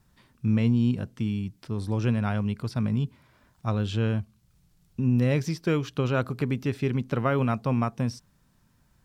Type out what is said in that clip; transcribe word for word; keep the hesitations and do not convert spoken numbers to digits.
mení a tí, to zloženie nájomníkov sa mení, ale že neexistuje už to, že ako keby tie firmy trvajú na tom mať ten